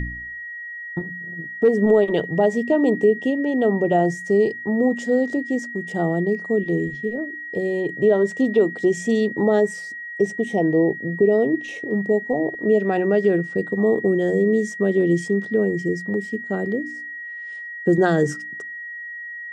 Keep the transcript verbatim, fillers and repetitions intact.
Pues bueno, básicamente que me nombraste mucho de lo que escuchaba en el colegio. Eh, digamos que yo crecí más escuchando grunge un poco. Mi hermano mayor fue como una de mis mayores influencias musicales. Pues nada, es-